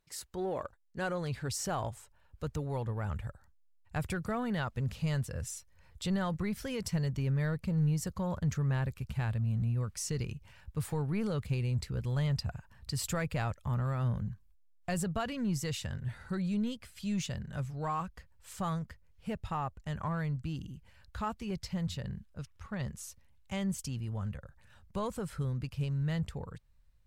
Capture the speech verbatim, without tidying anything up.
explore not only herself, but the world around her. After growing up in Kansas, Janelle briefly attended the American Musical and Dramatic Academy in New York City before relocating to Atlanta to strike out on her own. As a budding musician, her unique fusion of rock, funk, hip-hop, and R and B caught the attention of Prince and Stevie Wonder, both of whom became mentors